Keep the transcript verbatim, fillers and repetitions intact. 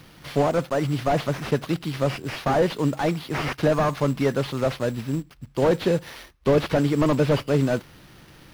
forderst, weil ich nicht weiß, was ist jetzt richtig, was ist falsch, und eigentlich ist es clever von dir, dass du sagst, weil wir sind Deutsche, Deutsch kann ich immer noch besser sprechen als